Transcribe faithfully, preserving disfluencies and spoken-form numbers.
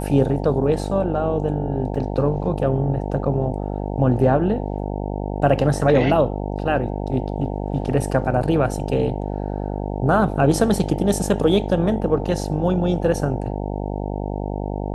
fierrito grueso al lado del, del tronco que aún está como moldeable para que no se vaya okay. a un lado, claro, y, y, y crezca para arriba. Así que nada, avísame si es que tienes ese proyecto en mente porque es muy muy interesante.